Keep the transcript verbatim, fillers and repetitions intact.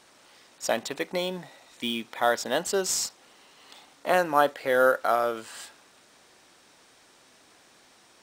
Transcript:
Scientific name, V. parasinensis. And my pair of